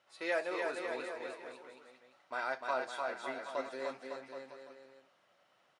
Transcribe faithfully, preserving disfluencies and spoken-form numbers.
See, I knew it was me. My iPod is like re-plugged in.